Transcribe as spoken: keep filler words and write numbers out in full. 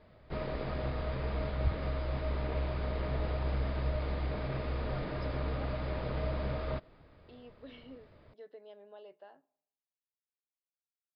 Y pues yo tenía mi maleta